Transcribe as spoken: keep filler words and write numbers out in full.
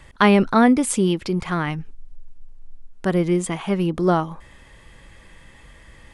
I am undeceived in time, but it is a heavy blow.